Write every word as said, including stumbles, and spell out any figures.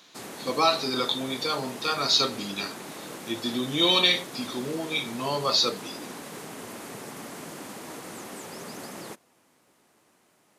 Fa parte della Comunità Montana Sabina e dell'Unione di Comuni Nova Sabina.